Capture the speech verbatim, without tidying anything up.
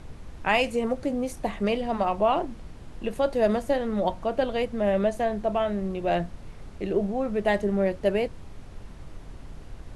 عادي ممكن نستحملها مع بعض لفترة مثلا مؤقتة، لغاية ما مثلا طبعا يبقى الأجور بتاعت المرتبات